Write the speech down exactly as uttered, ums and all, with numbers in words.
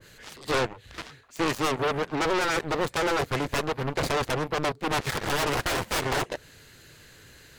Sí, sí, luego, luego está la de feliz año que nunca sabes también cuándo tiene que acabar.